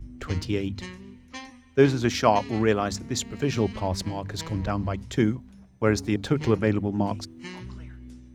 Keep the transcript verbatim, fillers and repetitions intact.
twenty-eight. Those as a sharp will realise that this provisional pass mark has gone down by two, whereas the total available marks